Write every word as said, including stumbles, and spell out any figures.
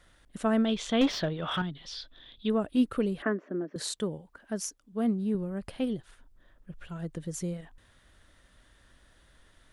If I may say so, your highness, you are equally handsome as a stork as when you were a caliph, replied the vizier.